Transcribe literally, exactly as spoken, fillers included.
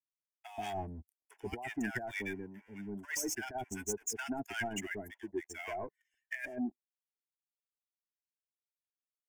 um, the blocking and tackling, and, and when crisis happens, it's, it's not the time to try and figure things out. And